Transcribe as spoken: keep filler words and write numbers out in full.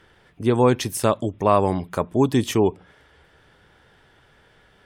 Djevojčica u plavom kaputiću